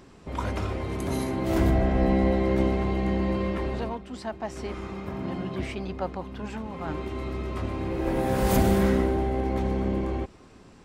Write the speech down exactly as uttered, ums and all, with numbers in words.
Prêtre. Nous avons tous un passé. Ne nous définit pas pour toujours.